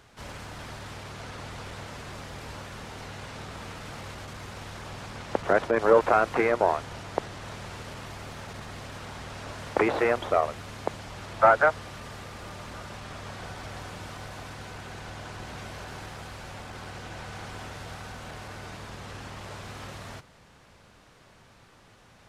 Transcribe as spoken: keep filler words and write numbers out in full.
Pressman real-time T M on. B C M solid. Roger.